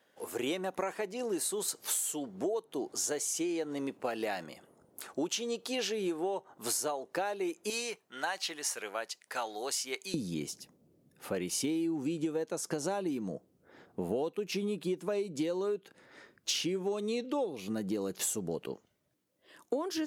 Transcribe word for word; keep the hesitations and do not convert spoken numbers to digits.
Время проходил Иисус в субботу засеянными полями. Ученики же его взалкали и начали срывать колосья и есть. Фарисеи, увидев это, сказали ему: «Вот ученики твои делают, чего не должно делать в субботу». Он же